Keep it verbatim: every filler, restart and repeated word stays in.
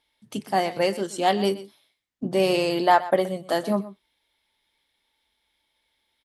política, de redes sociales, de la presentación.